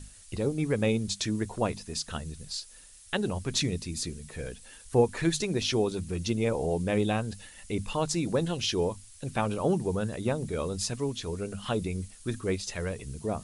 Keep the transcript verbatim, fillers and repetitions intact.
It only remained to requite this kindness, and an opportunity soon occurred, for coasting the shores of Virginia or Maryland, a party went on shore and found an old woman, a young girl, and several children hiding with great terror in the grass.